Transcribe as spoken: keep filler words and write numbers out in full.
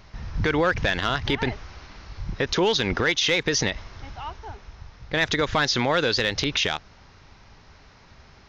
Good work then, huh? Yes. Keeping the tool's in great shape, isn't it? It's awesome. Gonna have to go find some more of those at Antique Shop.